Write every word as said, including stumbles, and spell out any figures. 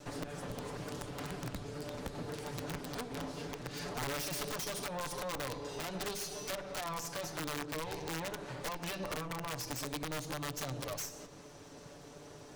A ještě si pošel z toho skladou. Andrus Tarkánska s dvojkou ir Eugen Romanovský s Eviginos Manocentras.